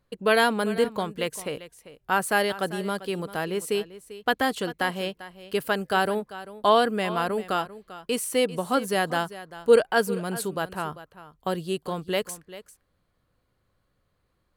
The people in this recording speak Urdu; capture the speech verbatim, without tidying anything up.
ایک بڑا مندر کمپلیکس ہے آثار قدیمہ کے مطالعے سے پتہ چلتا ہے کہ فنکاروں اور معماروں کا اس سے بہت زیادہ پرعزم منصوبہ تھا اور یہ کمپلیکس